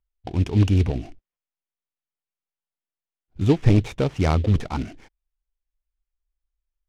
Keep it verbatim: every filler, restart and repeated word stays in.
und Umgebung. So fängt das Jahr gut an.